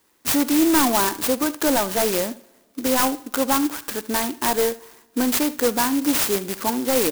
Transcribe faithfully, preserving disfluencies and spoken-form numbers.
जुदि मावआ जोबोद गोलाव जायो बेयाव गोबां फुथ्रुदनाय आरो मोनसे गोबां गिसि बिखं जायो।